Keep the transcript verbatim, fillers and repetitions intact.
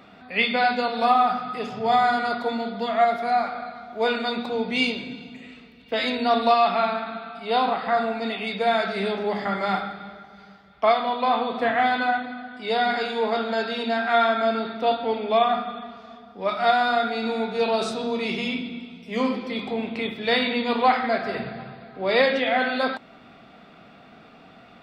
عباد الله، إخوانكم الضعفاء والمنكوبين، فإن الله يرحم من عباده الرحماء. قال الله تعالى: يا أيها الذين آمنوا اتقوا الله وآمنوا برسوله يؤتكم كفلين من رحمته ويجعل لكم